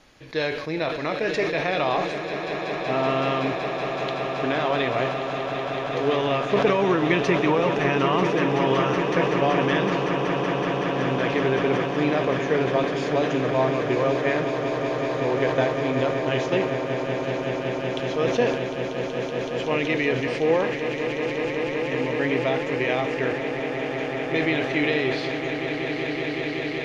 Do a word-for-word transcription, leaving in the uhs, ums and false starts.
Uh, clean up. We're not going to take the head off, um, for now anyway. But we'll uh, flip it over. We're going to take the oil pan off, and we'll uh, check the bottom end and uh, give it a bit of a clean up. I'm sure there's lots of sludge in the bottom of the oil pan, so we'll get that cleaned up nicely. So that's it. Just want to give you a before, and we'll bring you back to the after, maybe in a few days.